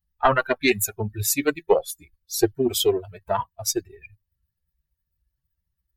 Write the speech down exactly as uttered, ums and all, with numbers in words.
Ha una capienza complessiva di posti, seppur solo la metà a sedere.